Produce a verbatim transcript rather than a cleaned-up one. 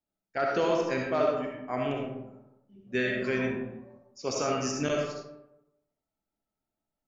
quatorze impasse du Hameau des Grenouilles, soixante-dix-neuf,